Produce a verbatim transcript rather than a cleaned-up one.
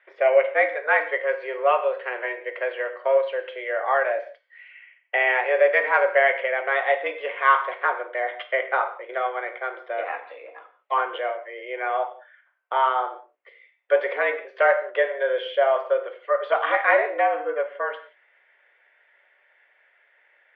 So which makes it nice because you love those kind of venues because you're closer to your artist. And, you know, they did have a barricade up, and I, I think you have to have a barricade up, you know, when it comes to, you have to, yeah. Bon Jovi, you know. Um, but to kind of start getting into the show, so the first, so I, I didn't know who the first